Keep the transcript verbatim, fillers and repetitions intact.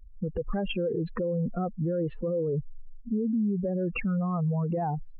but the pressure is going up very slowly. Maybe you better turn on more gas.